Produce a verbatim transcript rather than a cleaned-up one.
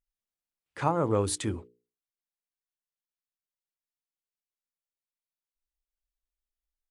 Kara rose too.